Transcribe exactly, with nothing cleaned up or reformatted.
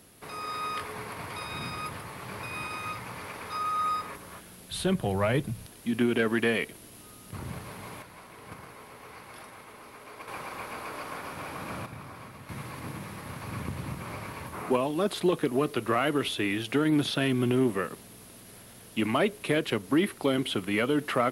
Simple, right? You do it every day. Well, let's look at what the driver sees during the same maneuver. You might catch a brief glimpse of the other truck